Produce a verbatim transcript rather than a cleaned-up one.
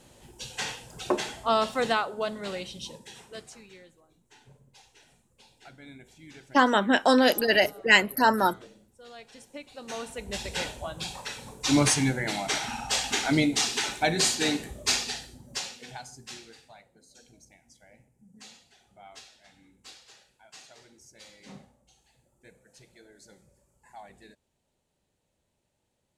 Uh, for that one relationship, the two years one. I've been in a few different. Tamam, ha, ona göre yani tamam. So like, just pick the most significant one. The most significant one. I mean, I just think it has to do with like the circumstance, right? Mm-hmm. About, and I, I wouldn't say the particulars of how I did it.